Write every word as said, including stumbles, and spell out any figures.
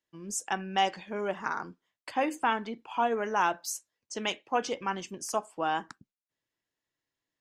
Holmes and Meg Hourihan co-founded Pyra Labs to make project management software.